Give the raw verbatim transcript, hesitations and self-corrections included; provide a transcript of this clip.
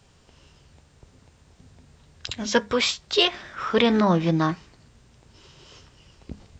запусти хреновина